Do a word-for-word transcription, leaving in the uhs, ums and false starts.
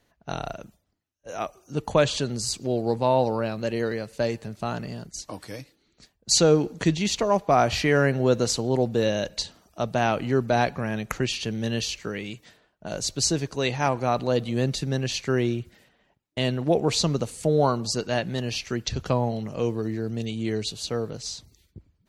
uh, uh, the questions will revolve around that area of faith and finance. Okay. So could you start off by sharing with us a little bit about your background in Christian ministry, uh, specifically how God led you into ministry, and what were some of the forms that that ministry took on over your many years of service?